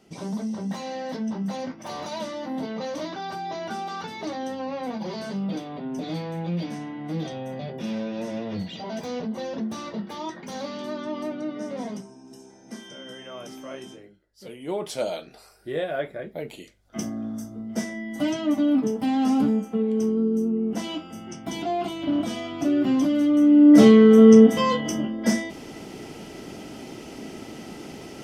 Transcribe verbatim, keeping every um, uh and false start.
Very nice phrasing. So your turn. Yeah, okay. Thank you.